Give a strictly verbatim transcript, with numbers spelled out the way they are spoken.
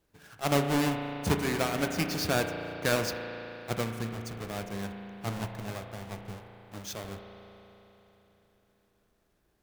And a rule to do that. And the teacher said, girls, I don't think that's a good idea. I'm not going to let that happen. I'm sorry.